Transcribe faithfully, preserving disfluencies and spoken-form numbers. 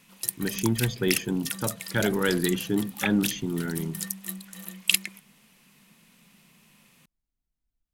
machine translation, top categorization, and machine learning.